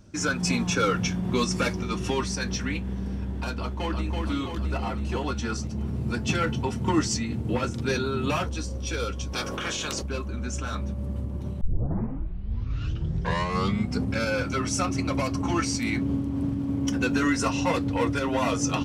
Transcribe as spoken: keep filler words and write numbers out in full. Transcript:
Byzantine church goes back to the fourth century, and according, according to the archaeologists, the church of Kursi was the largest church that Christians built in this land. And uh, there is something about Kursi, that there is a hut, or there was a